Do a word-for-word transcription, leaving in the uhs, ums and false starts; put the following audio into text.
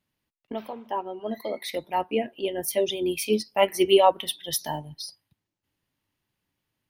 No comptava amb una col·lecció pròpia i en els seus inicis va exhibir obres prestades.